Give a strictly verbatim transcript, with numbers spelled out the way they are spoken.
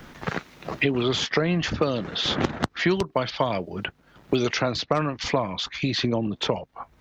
It was a strange furnace, fueled by firewood, with a transparent flask heating on the top.